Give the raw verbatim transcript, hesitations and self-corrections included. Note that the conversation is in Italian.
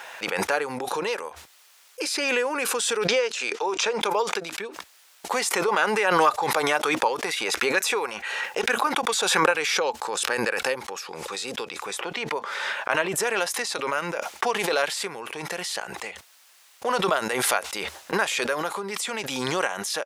diventare un buco nero? E se i leoni fossero dieci o cento volte di più? Queste domande hanno accompagnato ipotesi e spiegazioni, e per quanto possa sembrare sciocco spendere tempo su un quesito di questo tipo, analizzare la stessa domanda può rivelarsi molto interessante. Una domanda, infatti, nasce da una condizione di ignoranza